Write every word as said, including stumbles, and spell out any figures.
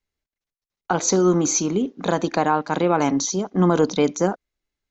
El seu domicili radicarà al carrer València, número tretze.